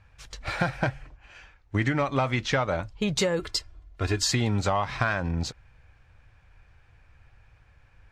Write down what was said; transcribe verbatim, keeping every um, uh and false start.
We do not love each other, he joked, but it seems our hands